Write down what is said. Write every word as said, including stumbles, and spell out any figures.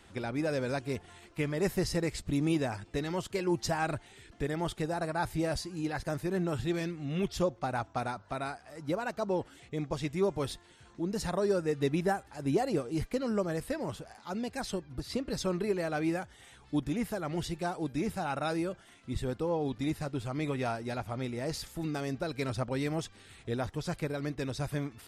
que la vida de verdad que, que merece ser exprimida, tenemos que luchar, tenemos que dar gracias y las canciones nos sirven mucho para, para, para llevar a cabo en positivo pues un desarrollo de, de vida a diario, y es que nos lo merecemos. Hazme caso, siempre sonríele a la vida, utiliza la música, utiliza la radio y sobre todo utiliza a tus amigos y a, y a la familia. Es fundamental que nos apoyemos en las cosas que realmente nos hacen